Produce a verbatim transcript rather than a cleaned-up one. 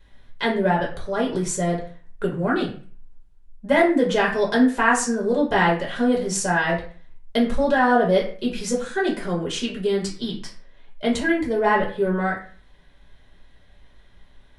And the rabbit politely said, "Good morning." Then the jackal unfastened the little bag that hung at his side and pulled out of it a piece of honeycomb, which he began to eat. And turning to the rabbit, he remarked,